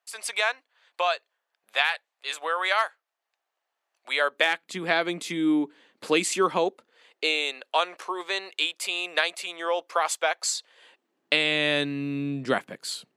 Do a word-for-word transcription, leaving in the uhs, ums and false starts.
distance again, but that is where we are. We are back to having to place your hope in unproven eighteen, nineteen-year-old prospects and draft picks.